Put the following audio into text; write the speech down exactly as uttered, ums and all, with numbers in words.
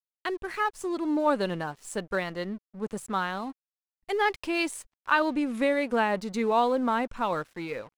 "And perhaps a little more than enough," said Brandon, with a smile. "In that case, I will be very glad to do all in my power for you."